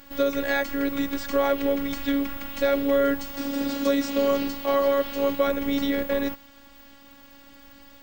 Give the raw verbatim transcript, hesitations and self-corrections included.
doesn't accurately describe what we do. That word is placed on our art form by the media, and it